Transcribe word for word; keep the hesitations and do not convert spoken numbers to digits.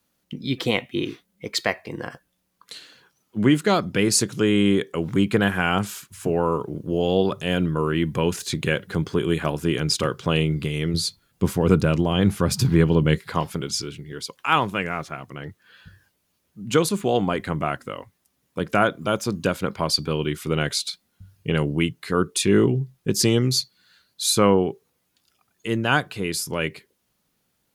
you can't be expecting that. We've got basically a week and a half for Wool and Murray both to get completely healthy and start playing games before the deadline for us to be able to make a confident decision here. So I don't think that's happening. Joseph Woll might come back though. Like that, that's a definite possibility for the next, you know, week or two, it seems. So in that case, like